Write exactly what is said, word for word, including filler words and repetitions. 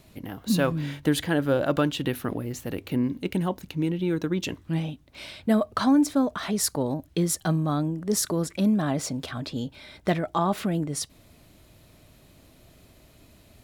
right now. So mm-hmm. there's kind of a, a bunch of different ways that it can it can help the community or the region. Right. Now, Collinsville High School is among the schools in Madison County that are offering this